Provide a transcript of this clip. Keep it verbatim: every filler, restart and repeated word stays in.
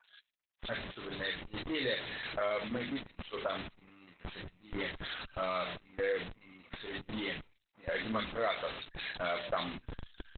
описываемое изделие, мы видим, что там среди, среди демонстратов там